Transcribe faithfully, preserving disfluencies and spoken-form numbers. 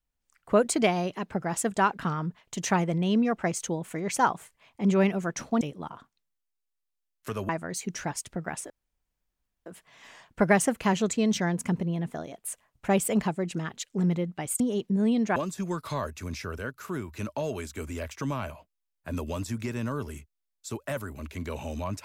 Quote today at Progressive dot com to try the Name Your Price tool for yourself and join over twenty state law for the drivers who trust Progressive. Progressive Casualty Insurance Company and Affiliates. Price and coverage match limited by eight million drivers. Ones who work hard to ensure their crew can always go the extra mile, and the ones who get in early so everyone can go home on time.